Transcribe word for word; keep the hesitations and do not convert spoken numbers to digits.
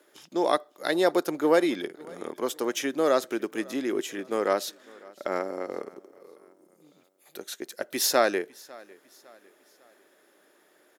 Ну, а, они об этом говорили, просто в очередной раз предупредили, в очередной раз, э, так сказать, описали